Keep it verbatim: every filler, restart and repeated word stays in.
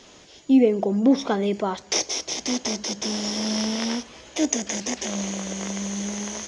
Y ven con busca de paz.